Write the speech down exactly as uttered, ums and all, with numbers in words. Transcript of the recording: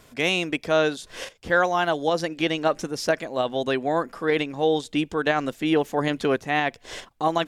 game because Carolina wasn't getting up to the second level. They weren't creating holes deeper down the field for him to attack, unlike